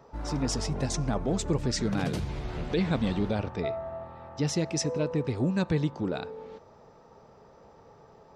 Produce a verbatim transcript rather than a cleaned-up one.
Si necesitas una voz profesional, déjame ayudarte. Ya sea que se trate de una película,